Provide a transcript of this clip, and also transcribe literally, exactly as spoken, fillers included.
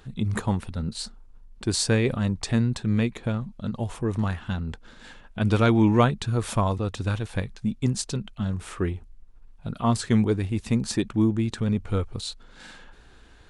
in confidence, to say I intend to make her an offer of my hand, and that I will write to her father to that effect the instant I am free, and ask him whether he thinks it will be to any purpose.